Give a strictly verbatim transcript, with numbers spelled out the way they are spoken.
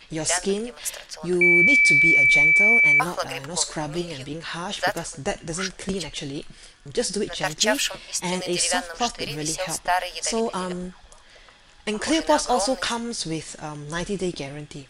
your skin, you need to be uh, gentle and not uh, you know, scrubbing and being harsh, because that doesn't clean actually. Just do it gently, and a soft cloth would really help. So um, and clear cloth also comes with um, ninety day guarantee.